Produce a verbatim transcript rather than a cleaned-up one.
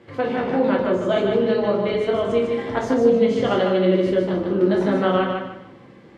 فالحكومة تصغير لنا وبيس رصيد أسوي من الشغلة من اللي بيشتغل كله نسمة